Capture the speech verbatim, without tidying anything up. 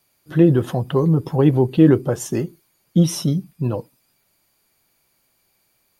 Peuplé de fantômes pour évoquer le passé, ici non.